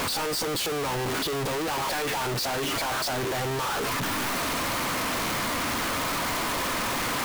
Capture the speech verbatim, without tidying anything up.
新鮮村路見到有雞蛋仔、格仔餅賣。